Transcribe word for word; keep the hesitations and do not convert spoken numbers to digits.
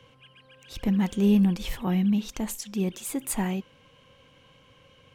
Ich bin Madeleine und ich freue mich, dass du dir diese Zeit